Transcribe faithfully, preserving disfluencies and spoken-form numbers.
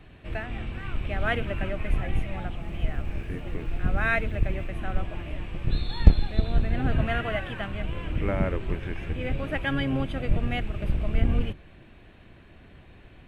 Que a varios le cayó pesadísimo la comida. Sí, pues. A varios le cayó pesado la comida. Pero bueno, tenemos que comer algo de aquí también. Claro, pues sí. Y después acá no hay mucho que comer porque su comida es muy difícil.